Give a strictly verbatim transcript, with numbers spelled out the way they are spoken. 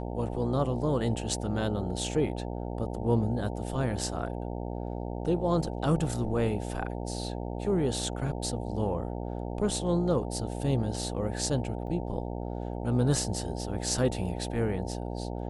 what will not alone interest the man on the street, but the woman at the fireside. They want out-of-the-way facts, curious scraps of lore, personal notes of famous or eccentric people, reminiscences of exciting experiences,